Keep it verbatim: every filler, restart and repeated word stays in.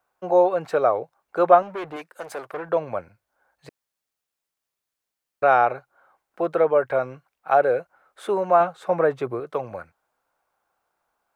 कंग' ओनसोलाव गोबां बेदिक ओनसोलफोर दंमोन, रार, पुत्रबर्धन आरो सुहुमा साम्रायजोबो दंमोन।